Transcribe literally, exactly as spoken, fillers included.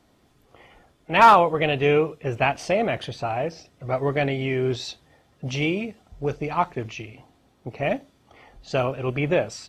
Now what we're going to do is that same exercise, but we're going to use G with the octave G. Okay? So it'll be this.